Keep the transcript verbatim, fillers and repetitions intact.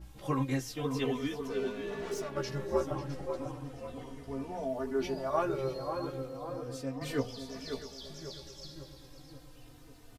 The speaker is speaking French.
Prolongation, tir au but. C'est un match de poids lourd. Poids lourd, en règle générale, euh, c'est à l'usure.